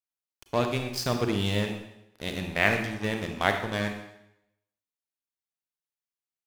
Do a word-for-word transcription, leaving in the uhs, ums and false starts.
plugging somebody in and managing them and micromanaging